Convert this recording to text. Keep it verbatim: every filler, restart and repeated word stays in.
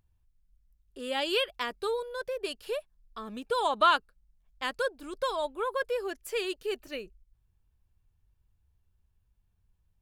এআইয়ের এত উন্নতি দেখে আমি তো অবাক! এত দ্রুত অগ্রগতি হচ্ছে এই ক্ষেত্রে।